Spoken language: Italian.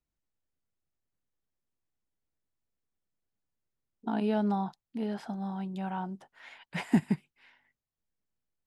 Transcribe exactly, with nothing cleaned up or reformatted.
No, io no, io sono ignorante.